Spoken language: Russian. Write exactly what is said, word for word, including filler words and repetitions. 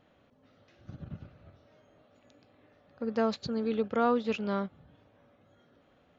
когда установили браузер на